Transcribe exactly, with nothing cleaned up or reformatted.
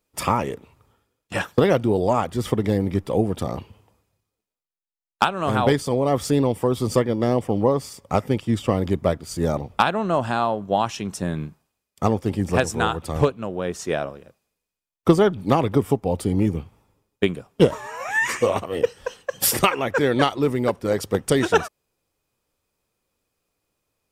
tie it. Yeah. So they got to do a lot just for the game to get to overtime. I don't know and how. Based on what I've seen on first and second down from Russ, I think he's trying to get back to Seattle. I don't know how Washington I don't think he's has not overtime. putting away Seattle yet. Because they're not a good football team either. Bingo. Yeah. So, I mean, it's not like they're not living up to expectations.